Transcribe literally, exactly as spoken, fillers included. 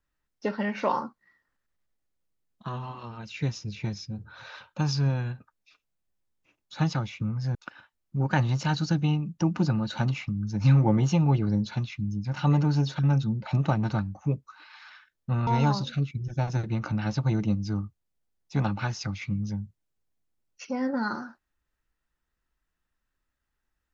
就很爽。啊，确实确实，但是穿小裙子，我感觉加州这边都不怎么穿裙子，因为我没见过有人穿裙子，就他们都是穿那种很短的短裤。嗯，觉得要是哦，穿裙子在这边，可能还是会有点热，就哪怕是小裙子。天呐，